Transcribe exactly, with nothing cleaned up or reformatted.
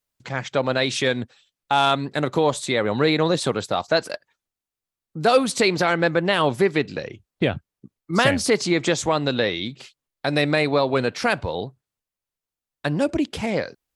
cash domination, um, and of course Thierry Henry and all this sort of stuff. That's those teams I remember now vividly. Yeah, Man Same. City have just won the league, and they may well win a treble, and nobody cares.